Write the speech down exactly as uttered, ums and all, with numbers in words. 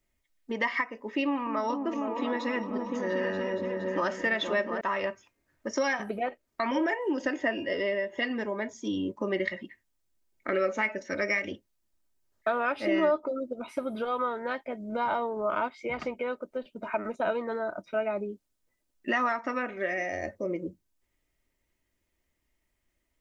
بيضحكك، وفي مواقف وفي مشاهد بت... مؤثرة شوية بتعيطي. بس هو بجد. عموما مسلسل آه، فيلم رومانسي كوميدي خفيف، انا بنصحك تتفرجي عليه. انا معرفش ان آه، هو كنت بحسبه دراما ونكد بقى ومعرفش ايه، عشان كده ما كنتش متحمسة قوي ان انا اتفرج عليه. لا هو يعتبر آه، كوميدي.